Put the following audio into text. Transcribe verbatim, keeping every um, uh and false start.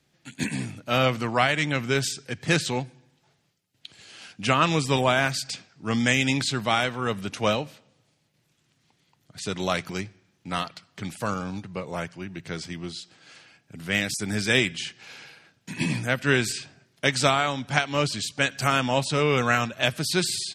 of the writing of this epistle, John was the last remaining survivor of the twelve. I said likely, not confirmed, but likely because he was advanced in his age. After his exile in Patmos, he spent time also around Ephesus,